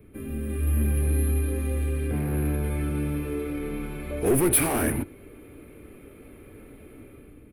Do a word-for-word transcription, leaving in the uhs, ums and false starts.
Over time,